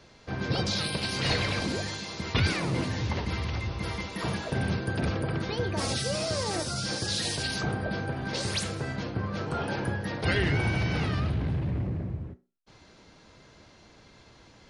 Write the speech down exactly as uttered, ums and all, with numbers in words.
Fail.